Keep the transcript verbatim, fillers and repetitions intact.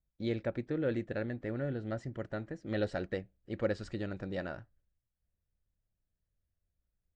Y el capítulo, literalmente uno de los más importantes, me lo salté. Y por eso es que yo no entendía nada.